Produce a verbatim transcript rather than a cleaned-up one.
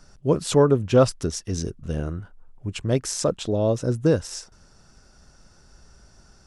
What sort of justice is it, then, which makes such laws as this?